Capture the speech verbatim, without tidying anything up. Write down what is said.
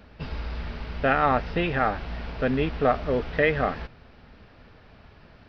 Ta'asiha, Banipla o Teha.